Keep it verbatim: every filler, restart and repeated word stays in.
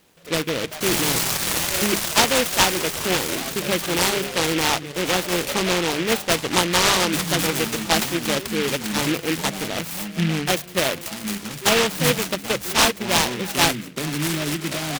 regular treatment. The other side of the coin, because when I was growing up, it wasn't hormonal in this way, but my mom struggled with depression for a period of time that impacted us mm-hmm. as kids. I will say that the flip side to that is that